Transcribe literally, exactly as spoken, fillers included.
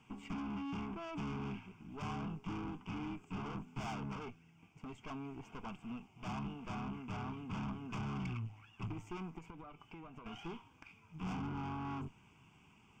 One, two, three, four, five. Okay, इसमें strong यस्तो गर्छु म down down down down down फेरि सेम त्यसपछि अर्को के जान्छ भनेपछि